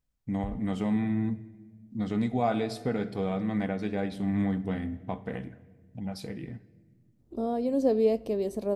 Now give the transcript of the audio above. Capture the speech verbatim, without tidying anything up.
No, no son, no son iguales, pero de todas maneras ella hizo un muy buen papel en la serie. Ah, yo no sabía que había cerrado